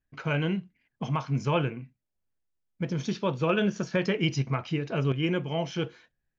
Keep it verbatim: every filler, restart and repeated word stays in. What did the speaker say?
können, auch machen sollen. Mit dem Stichwort sollen ist das Feld der Ethik markiert. Also jene Branche,